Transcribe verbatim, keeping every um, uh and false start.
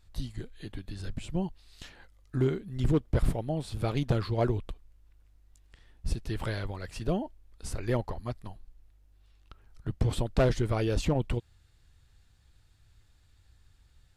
fatigue et de désabusement, le niveau de performance varie d'un jour à l'autre. C'était vrai avant l'accident, ça l'est encore maintenant. Le pourcentage de variation autour